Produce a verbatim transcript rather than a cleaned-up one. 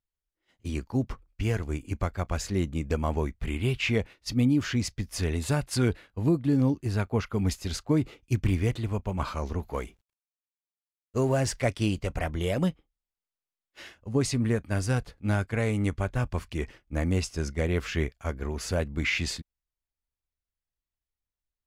Якуб, первый и пока последний домовой Приречья, сменивший специализацию, выглянул из окошка мастерской и приветливо помахал рукой. «У вас какие-то проблемы?» Восемь лет назад на окраине Потаповки, на месте сгоревшей агроусадьбы «Счастливый»,